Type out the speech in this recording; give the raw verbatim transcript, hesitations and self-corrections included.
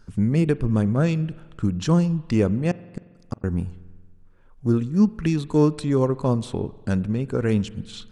I've made up my mind to join the American Army. Will you please go to your consul and make arrangements?